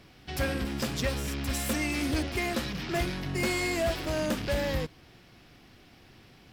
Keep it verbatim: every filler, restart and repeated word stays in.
Turns just to see who can make the other beg.